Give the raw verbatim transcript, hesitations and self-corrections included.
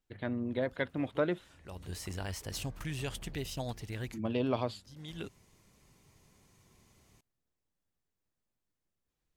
كان جايب كارت مختلف. Lors de ces arrestations, plusieurs stupéfiants ont été récupérés. امال ايه اللي حصل؟ dix mille